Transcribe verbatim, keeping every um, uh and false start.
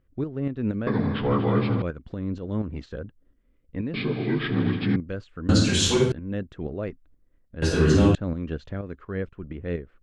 We'll land in the Meadows by the planes alone, he said. In this evolution, it was deemed best for Mister Swift and Ned to alight, as there was no telling just how the craft would behave.